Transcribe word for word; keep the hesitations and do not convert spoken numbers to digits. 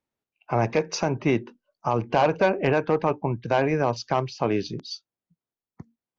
En aquest sentit, el Tàrtar era tot el contrari dels Camps Elisis.